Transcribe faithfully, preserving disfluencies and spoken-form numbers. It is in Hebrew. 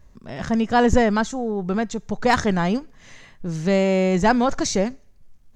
איך אני אקרא לזה, משהו באמת שפוקח עיניים, וזה היה מאוד קשה.